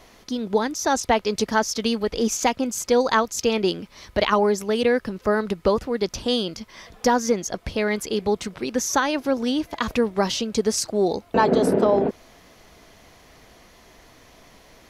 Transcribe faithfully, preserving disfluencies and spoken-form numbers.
taking one suspect into custody with a second still outstanding, but hours later confirmed both were detained. Dozens of parents able to breathe a sigh of relief after rushing to the school. I just told